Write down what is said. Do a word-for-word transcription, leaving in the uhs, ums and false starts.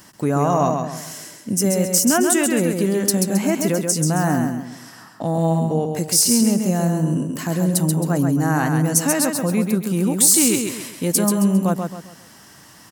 이제 지난주에도 얘기를 저희가 해드렸지만 어, 뭐 백신에 대한 다른 정보가 있나 아니면 사회적 거리두기 혹시 예전과